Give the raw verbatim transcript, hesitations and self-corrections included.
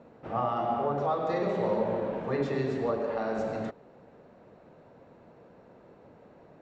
uh, or Cloud Data Flow, which is what has